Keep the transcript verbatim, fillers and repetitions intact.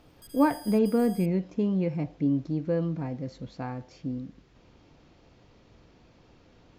What label do you think you have been given by the society?